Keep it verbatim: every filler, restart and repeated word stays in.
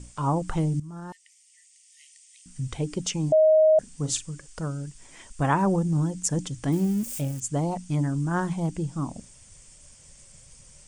I'll pay my and take a chance, whispered a third, but I wouldn't let such a thing as that enter my happy home.